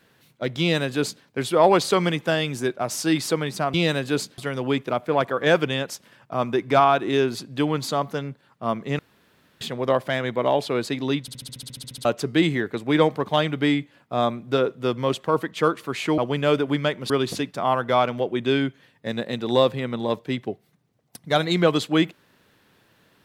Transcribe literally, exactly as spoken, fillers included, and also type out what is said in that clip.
Again, and just there's always so many things that I see so many times again, and just during the week that I feel like are evidence um, that God is doing something um, in with our family, but also as He leads uh, to be here, because we don't proclaim to be um, the the most perfect church for sure. Uh, we know that we make mistakes, really seek to honor God in what we do, and and to love Him and love people. Got an email this week.